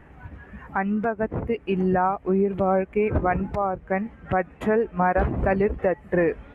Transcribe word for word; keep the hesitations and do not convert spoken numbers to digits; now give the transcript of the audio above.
அன்பகத்து இல்லா உயிர்வாழ்க்கை வன்பார்க்கன் வற்றல் மரம் தளிர்த்தற்று